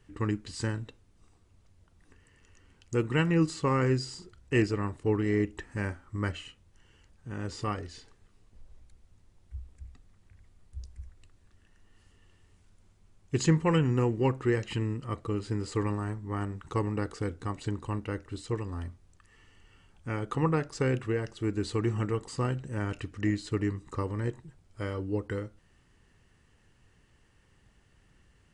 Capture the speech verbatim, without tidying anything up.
twenty percent. The granule size is around forty-eight uh, mesh uh, size. It's important to know what reaction occurs in the soda lime when carbon dioxide comes in contact with soda lime. Uh, carbon dioxide reacts with the sodium hydroxide uh, to produce sodium carbonate, uh, water.